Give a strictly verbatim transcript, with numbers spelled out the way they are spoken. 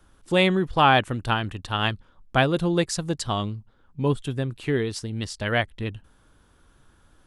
Flame replied from time to time by little licks of the tongue, most of them curiously misdirected.